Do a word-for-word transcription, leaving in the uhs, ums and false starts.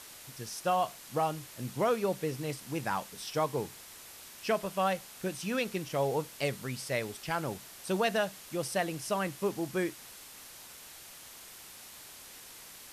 to start, run, and grow your business without the struggle. Shopify puts you in control of every sales channel. So whether you're selling signed football boots,